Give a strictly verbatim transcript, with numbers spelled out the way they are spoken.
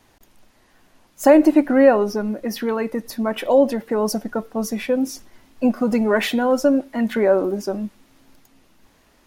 Scientific realism is related to much older philosophical positions, including rationalism and realism.